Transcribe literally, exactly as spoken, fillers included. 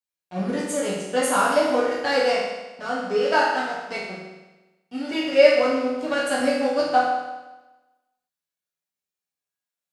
Amritsar express ಆಗ್ಲೇ ಹೊರಡ್ತಾ ಇದೆ. ನಾನ್ ಬೇಗ ಅರ್ಥ ಮಾಡ್ಬೇಕು, ಇಲ್ದಿದ್ರೆ ಒಂದ್ ಮುಖ್ಯವಾದ ಸಭೆಗೆ ಹೋಗುತ್ತಾ.